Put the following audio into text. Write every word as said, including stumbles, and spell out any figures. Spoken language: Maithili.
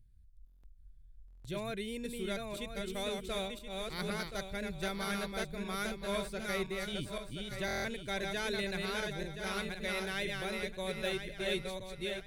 जँ ऋण सुरक्षित छल तऽ अहाँ तखन जमानतक माँग कऽ सकैत छी, जखन कर्जा लेनहार भुगतान कयनाय बन्द कऽ दैत अछि।